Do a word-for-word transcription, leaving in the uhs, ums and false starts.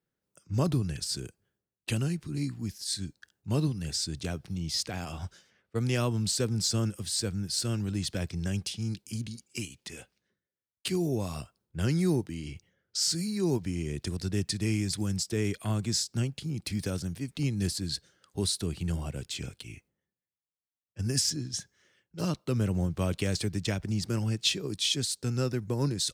Madness. Can I play with Madness, Japanese style? From the album Seventh Son of Seventh Son, released back in nineteen eighty-eight. 今日は何曜日? 水曜日ってことで Today is Wednesday, August nineteenth, twenty fifteen. This is host Hinohara Chiaki. And this is not the Metal Moment Podcast or the Japanese Metalhead Show. It's just another bonus